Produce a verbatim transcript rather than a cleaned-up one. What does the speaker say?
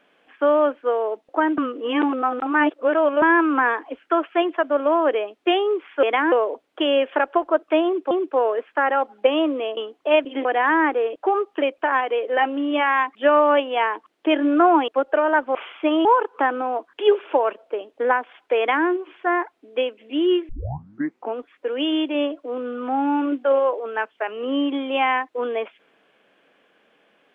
Quando eu não, não mais lama, estou senza dolore, penso che fra poco tempo starò bene e migliorare, completare la mia gioia. Per noi potrò lavorare, portano più forte la speranza di vivere, costruire un mondo, una famiglia, un